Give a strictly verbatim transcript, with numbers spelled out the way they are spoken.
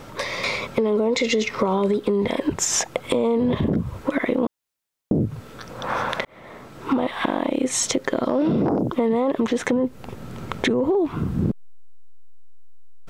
And I'm going to just draw the indents in where I want my eyes to go. And then I'm just going to do a hole.